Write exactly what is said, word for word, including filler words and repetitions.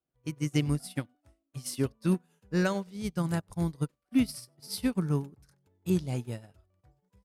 et des émotions. Et surtout, l'envie d'en apprendre plus sur l'autre et l'ailleurs.